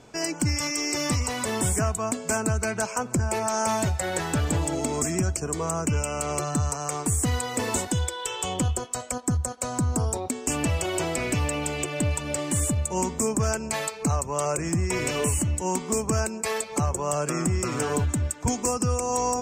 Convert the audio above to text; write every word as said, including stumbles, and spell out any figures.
gaba danada dhaxanta uriya tirmada oguban abariyo oguban abariyo kugodo